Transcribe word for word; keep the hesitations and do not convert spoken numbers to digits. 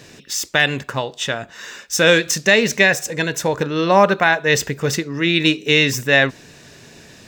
spend culture. So today's guests are going to talk a lot about this because it really is their